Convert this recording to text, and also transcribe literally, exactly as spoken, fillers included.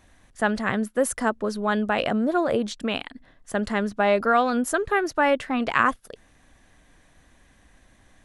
Sometimes this cup was won by a middle-aged man, sometimes by a girl, and sometimes by a trained athlete.